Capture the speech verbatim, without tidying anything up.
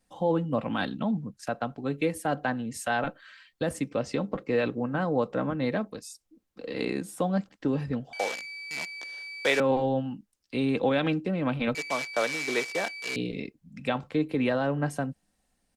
joven normal, ¿no? O sea, tampoco hay que satanizar la situación porque de alguna u otra manera, pues, eh, son actitudes de un joven, ¿no? Pero eh, obviamente me imagino que cuando estaba en la iglesia, eh, digamos que quería dar una santidad